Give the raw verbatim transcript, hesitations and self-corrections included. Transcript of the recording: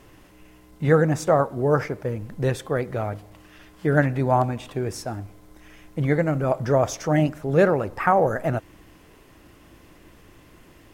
you're going to start worshiping this great God. You're going to do homage to His Son. And you're going to draw strength, literally, power, and